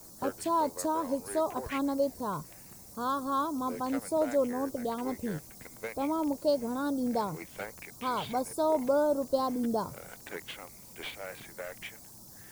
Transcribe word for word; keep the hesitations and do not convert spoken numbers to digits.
अच्छा अच्छा हिकु सौ अठानवे थिया। हा हा मां पंज सौ जो नोट ॾियांव थी। तव्हां मूंखे घणा ॾींदा? हा ॿ सौ ॿ रुपया ॾींदा।